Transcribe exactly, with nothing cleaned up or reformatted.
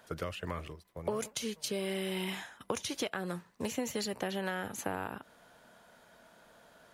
za ďalšie manželstvo. Ne? Určite, určite áno. Myslím si, že tá žena sa